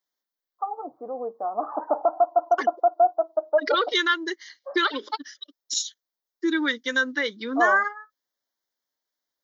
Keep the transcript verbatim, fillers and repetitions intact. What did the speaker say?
항상 지르고 있지 않아? 그렇긴 한데 그런 지르고 있긴 한데 유난